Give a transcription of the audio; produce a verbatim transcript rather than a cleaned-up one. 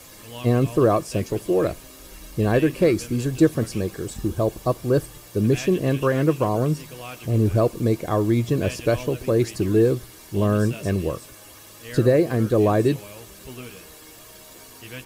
and throughout Central Florida. In either case, these are difference makers who help uplift the mission and brand of Rollins and who help make our region a special place to live, learn, and work. Today, I'm delighted